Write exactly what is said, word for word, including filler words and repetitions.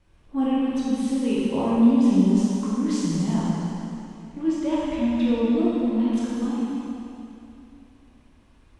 What if it's been silly or amusing was gruesome now? It was death peering through a willful mask of life.